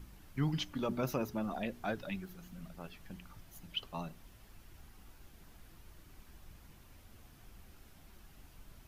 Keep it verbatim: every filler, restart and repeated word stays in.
Jugendspieler besser als meine Alteingesessenen, Alter. Ich könnte kotzen im Strahl.